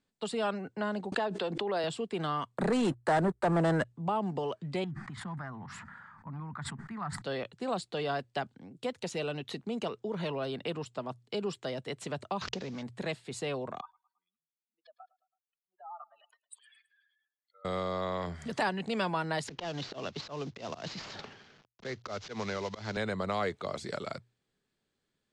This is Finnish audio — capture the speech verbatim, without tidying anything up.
tosiaan nämä niin kuin käyttöön tulee ja sutinaa riittää. Nyt tämmöinen Bumble-deitti-sovellus on julkaissut tilastoja, tilastoja, että ketkä siellä nyt sitten, minkä urheilulajin edustavat, edustajat etsivät ahkerimmin treffiseuraa. Mitä, mitä arvelet? Uh, ja tämä on nyt nimenomaan näissä käynnissä olevissa olympialaisissa. Veikkaa, että semmoinen, jolla on vähän enemmän aikaa siellä, että